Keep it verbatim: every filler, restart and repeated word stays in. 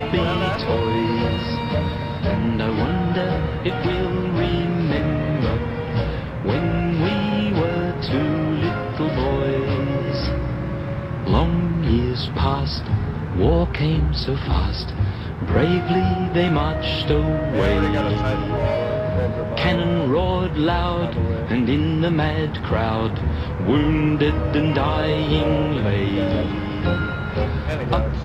toys, and I wonder if we'll remember when we were two little boys. Long years passed, war came so fast, bravely they marched away. Cannon roared loud, and in the mad crowd, wounded and dying lay. Up